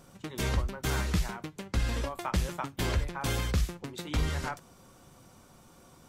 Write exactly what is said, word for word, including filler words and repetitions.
ที่หนึ่งคนมากๆเลยครับก็ฝากเนื้อฝากตัวด้วยครับผมชิงนะครับ